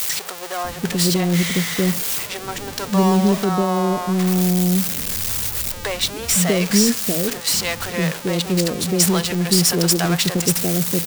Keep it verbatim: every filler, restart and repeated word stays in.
vždycky povídala, že prostě, že, prostě, že možno to bol, to bol um, bežný sex, bežný sex, prostě jakože bežný v tom zmysle, že prostě sa to stáva štatistikou.